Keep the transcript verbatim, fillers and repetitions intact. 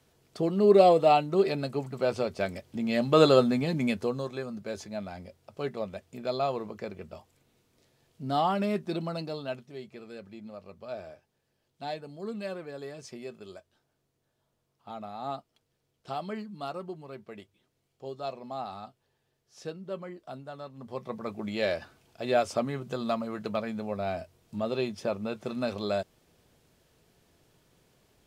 தொண்ணூறாவது ஆண்டு என்னை கூப்பிட்டு பேச வச்சாங்க. நீங்கள் எண்பதில் வந்தீங்க, நீங்கள் தொண்ணூறுலேயே வந்து பேசுங்க. நாங்கள் போயிட்டு வந்தேன். இதெல்லாம் ஒரு பக்கம் இருக்கட்டும். நானே திருமணங்கள் நடத்தி வைக்கிறது அப்படின்னு வர்றப்ப நான் இதை முழு நேர வேலையாக செய்யறதில்லை. ஆனால் தமிழ் மரபு முறைப்படி இப்போ உதாரணமாக செந்தமிழ் அந்தணர்னு போற்றப்படக்கூடிய ஐயா சமீபத்தில் நம்மை விட்டு மறைந்து போன மதுரையை சார்ந்த திருநகரில்